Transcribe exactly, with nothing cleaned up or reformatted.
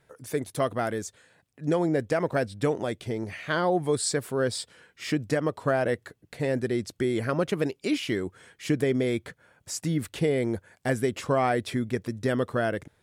thing to talk about is knowing that Democrats don't like King. How vociferous should Democratic candidates be? How much of an issue should they make Steve King as they try to get the Democratic